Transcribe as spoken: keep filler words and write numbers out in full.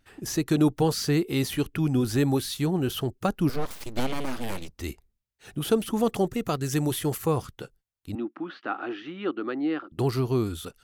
c'est que nos pensées et surtout nos émotions ne sont pas toujours fidèles à la réalité. Nous sommes souvent trompés par des émotions fortes qui nous poussent à agir de manière dangereuse